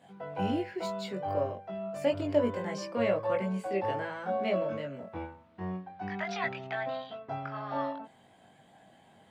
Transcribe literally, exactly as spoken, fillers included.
ビーフシチューか。最近食べてないし、今夜はこれにするかな。メモメモ。形は適当にこ